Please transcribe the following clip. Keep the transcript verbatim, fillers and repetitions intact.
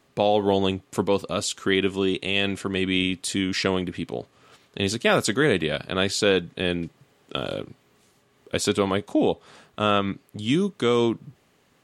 ball rolling for both us creatively and for maybe to showing to people. And he's like, yeah, that's a great idea. And I said, and uh, I said to him, like, cool. Um, you go